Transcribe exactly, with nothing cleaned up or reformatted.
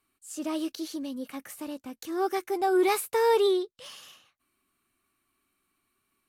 白雪姫に隠された驚愕の裏ストーリー。